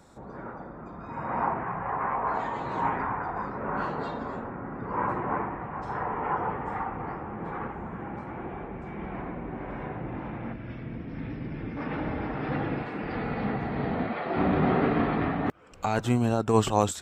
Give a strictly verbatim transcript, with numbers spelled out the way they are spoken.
आज भी मेरा दोस्त